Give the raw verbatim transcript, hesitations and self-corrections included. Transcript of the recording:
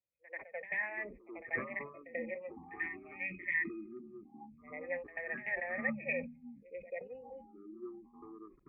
Nos tocaban compañeras que perdíamos a la coneja, la habíamos abrazado. La verdad que desde a mí